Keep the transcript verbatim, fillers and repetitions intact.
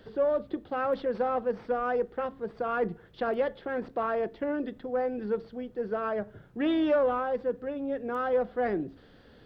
Swords to plowshares of Isaiah prophesied shall yet transpire, turned to ends of sweet desire. Realize it, bring it nigher, friends.